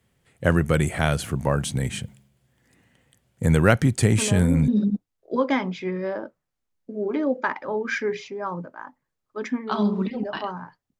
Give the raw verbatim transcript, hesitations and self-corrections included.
everybody has for Bard's Nation. And the reputation... 我感觉五六百欧是需要的吧，合成人民币的话